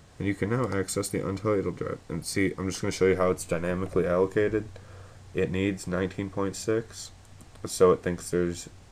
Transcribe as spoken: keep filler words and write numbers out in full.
And you can now access the Untitled drive. And see, I'm just going to show you how it's dynamically allocated. It needs nineteen point six, so it thinks there's